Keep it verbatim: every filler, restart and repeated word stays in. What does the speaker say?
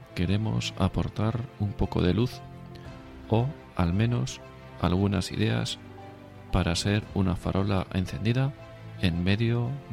queremos aportar un poco de luz o al menos algunas ideas para ser una farola encendida en medio